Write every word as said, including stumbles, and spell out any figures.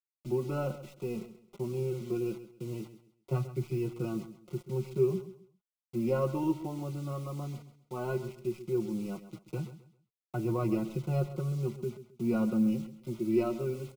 burada işte konuyu böyle hani, ters köşe yatıran kısmı şu. Rüyada olup olmadığını anlaman bayağı güçleşiyor bunu yaptıkça. Acaba gerçek hayatta mıyım yoksa rüyada mıyım? Çünkü rüyada öyle